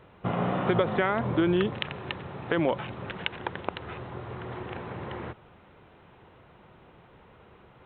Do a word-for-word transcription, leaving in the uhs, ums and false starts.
Sébastien, Denis et moi.